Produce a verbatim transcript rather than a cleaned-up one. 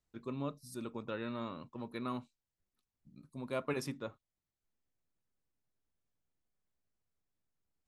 con mods, de lo contrario, no, como que no, como que da perecita.